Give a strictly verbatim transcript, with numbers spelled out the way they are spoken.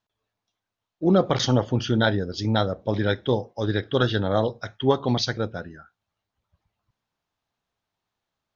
Una persona funcionària designada pel director o directora general actua com a secretària.